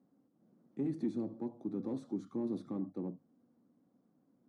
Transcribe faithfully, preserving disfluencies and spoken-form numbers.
Eesti saab pakkuda taskus kaasaskantavat